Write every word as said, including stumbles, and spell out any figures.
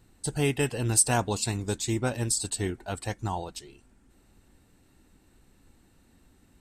participated in establishing the Chiba Institute of Technology.